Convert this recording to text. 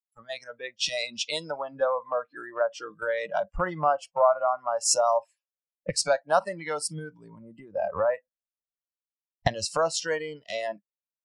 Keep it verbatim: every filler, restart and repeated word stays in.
for making a big change in the window of Mercury retrograde. I pretty much brought it on myself. Expect nothing to go smoothly when you do that, right? And as frustrating and